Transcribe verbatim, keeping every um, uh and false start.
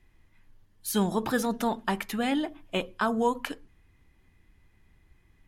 Son représentant actuel est Awok.